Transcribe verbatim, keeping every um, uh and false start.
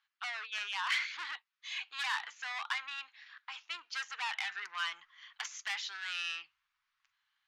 Oh, yeah, yeah. Yeah, so I mean, I think just about everyone, especially